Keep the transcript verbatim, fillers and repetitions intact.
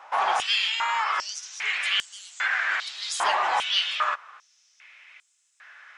Seconds left.